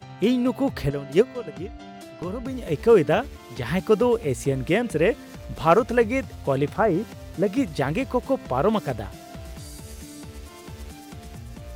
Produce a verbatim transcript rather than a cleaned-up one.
ᱤᱧ ᱱᱩᱠᱩ ᱠᱷᱮᱞᱳᱰᱤᱭᱟᱹ ᱠᱚ ᱞᱟᱹᱜᱤᱫ ᱜᱚᱨᱚᱵᱤᱧ ᱟᱹᱭᱠᱟᱹᱣ ᱮᱫᱟ ᱡᱟᱦᱟᱸᱭ ᱠᱚᱫᱚ ᱮᱥᱤᱭᱟᱱ ᱜᱮᱢᱥ ᱨᱮ ᱵᱷᱟᱨᱚᱛ ᱞᱟᱹᱜᱤᱫ ᱠᱳᱣᱟᱞᱤᱯᱷᱟᱭ ᱞᱟᱹᱜᱤᱫ ᱡᱟᱸᱜᱮ ᱠᱚᱠᱚ ᱯᱟᱨᱚᱢ ᱟᱠᱟᱫᱟ ᱾